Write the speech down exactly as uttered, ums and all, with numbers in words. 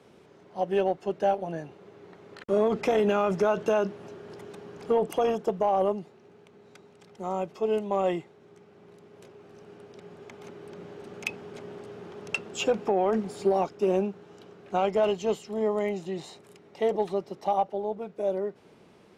I'll be able to put that one in. Okay, now I've got that little plate at the bottom. Now I put in my chipboard. It's locked in. Now I got to just rearrange these cables at the top a little bit better.